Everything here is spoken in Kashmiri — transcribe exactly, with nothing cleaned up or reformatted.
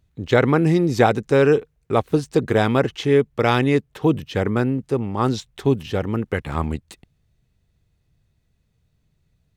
جرمن ہٕنٛدۍ زِیٛادٕ تر لفٕظ تہٕ گرٛامر چھِ پرٛانہِ تھوٚد جرمن تہٕ منٛز تھوٚد جرمن پٮ۪ٹھٕ آمٕتۍ۔